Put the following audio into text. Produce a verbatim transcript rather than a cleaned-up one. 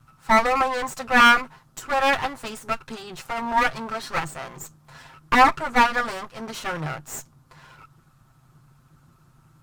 Follow my Instagram, Twitter, and Facebook page for more English lessons. I'll provide a link in the show notes.